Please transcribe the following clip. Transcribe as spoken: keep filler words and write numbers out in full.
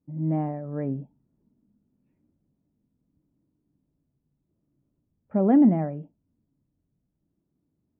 Nary. Preliminary.